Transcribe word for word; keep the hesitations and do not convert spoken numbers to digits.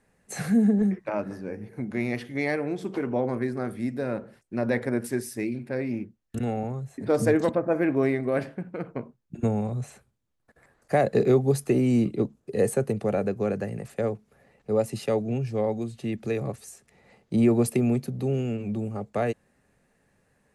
Coitados, velho. Ganhei, acho que ganharam um Super Bowl uma vez na vida, na década de sessenta e Nossa, então sério pra que... passar vergonha agora. Nossa. Cara, eu eu gostei. Eu, essa temporada agora da N F L, eu assisti alguns jogos de playoffs. E eu gostei muito de um, de um rapaz.